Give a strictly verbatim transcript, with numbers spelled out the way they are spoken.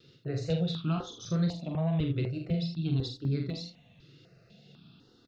Les seves flors són extremadament petites i en espiguetes.